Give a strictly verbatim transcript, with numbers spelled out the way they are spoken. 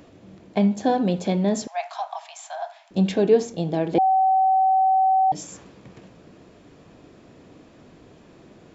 Enter Maintenance Record Officer, introduced in the latest.